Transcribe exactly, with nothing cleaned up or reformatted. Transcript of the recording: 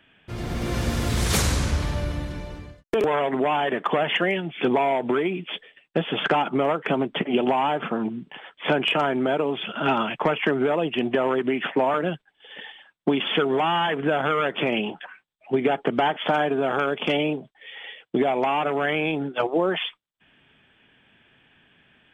Worldwide equestrians of all breeds. This is Scott Miller coming to you live from Sunshine Meadows uh, Equestrian Village in Delray Beach, Florida. We survived the hurricane. We got the backside of the hurricane. We got a lot of rain. The worst